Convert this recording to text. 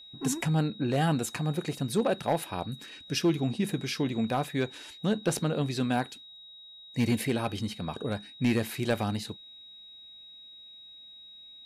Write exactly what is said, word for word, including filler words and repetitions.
Das mhm. kann man lernen, das kann man wirklich dann so weit drauf haben. Beschuldigung hierfür, Beschuldigung dafür, ne, dass man irgendwie so merkt, nee, den Fehler habe ich nicht gemacht oder nee, der Fehler war nicht so.